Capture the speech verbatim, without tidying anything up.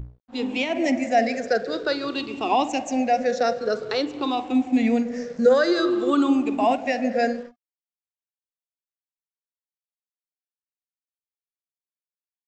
Wir werden in dieser Legislaturperiode die Voraussetzungen dafür schaffen, dass eins Komma fünf Millionen neue Wohnungen gebaut werden können.